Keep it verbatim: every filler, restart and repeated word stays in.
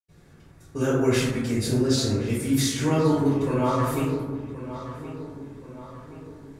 Let worship begin. So listen, if you've struggled with pornography,